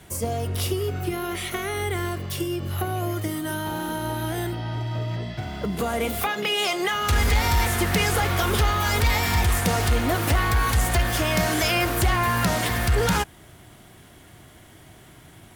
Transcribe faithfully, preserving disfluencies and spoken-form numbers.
Say keep your head up, keep holding on. But if I'm being honest, it feels like I'm haunted, stuck in the past, I can't live down.